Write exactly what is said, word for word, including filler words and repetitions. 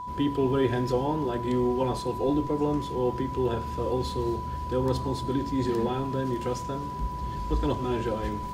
People very hands-on, like you want to solve all the problems, or people have uh, also their own responsibilities, you rely on them, you trust them? What kind of manager are you?